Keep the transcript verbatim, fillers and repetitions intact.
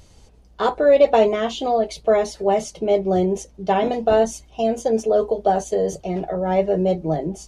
Operated by National Express West Midlands, Diamond Bus, Hanson's Local Buses and Arriva Midlands.